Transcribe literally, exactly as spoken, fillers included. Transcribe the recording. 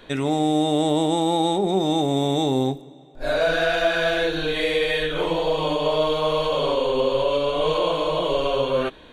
هللويا